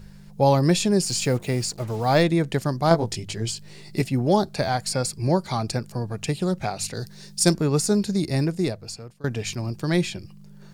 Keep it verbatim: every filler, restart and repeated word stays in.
While our mission is to showcase a variety of different Bible teachers, if you want to access more content from a particular pastor, simply listen to the end of the episode for additional information.